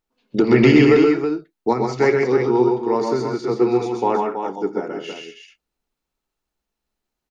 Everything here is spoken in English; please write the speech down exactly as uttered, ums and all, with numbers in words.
The medieval one-stack earthwork process is the southernmost part of the parish.